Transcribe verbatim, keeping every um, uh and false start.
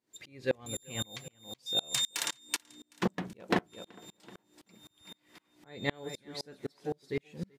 piezo on the panel. So, yep, yep. Alright, now let's reset this pull station.